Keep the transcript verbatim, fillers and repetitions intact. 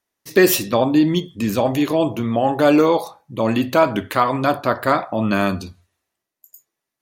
Cette espèce est endémique des environs de Mangalore dans l'État de Karnataka en Inde.